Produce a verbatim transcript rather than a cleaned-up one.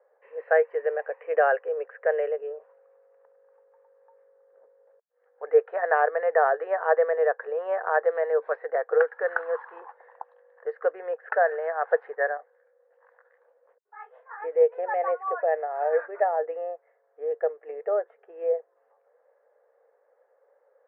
ये सारी चीज़ें मैं इकट्ठी डाल के मिक्स करने लगी हूँ। वो देखिए अनार मैंने डाल दिए, आधे मैंने रख लिए हैं, आधे मैंने ऊपर से डेकोरेट करनी है उसकी, तो इसको भी मिक्स कर लें आप अच्छी तरह। ये देखिए मैंने इसके ऊपर अनार भी डाल दिए, ये कंप्लीट हो चुकी है।